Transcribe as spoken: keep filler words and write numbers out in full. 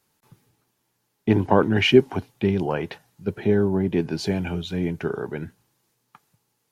In partnership with Daylight, the pair raided the San Jose Interurban.